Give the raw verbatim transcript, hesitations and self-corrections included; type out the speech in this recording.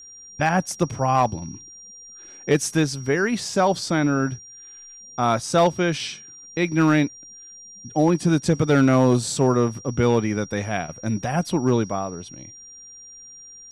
That's the problem. It's this very self-centered, uh, selfish, ignorant, only to the tip of their nose sort of ability that they have. And that's what really bothers me.